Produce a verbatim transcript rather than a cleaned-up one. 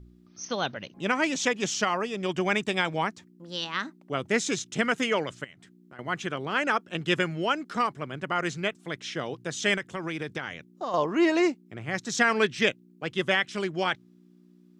celebrity. You know how you said you're sorry and you'll do anything I want? Yeah? Well, this is Timothy Olyphant. I want you to line up and give him one compliment about his Netflix show, The Santa Clarita Diet. Oh, really? And it has to sound legit, like you've actually what?